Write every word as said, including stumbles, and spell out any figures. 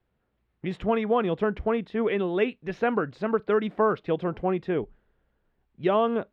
He's twenty-one. He'll turn twenty-two in late December, December thirty-first. He'll turn twenty-two. Young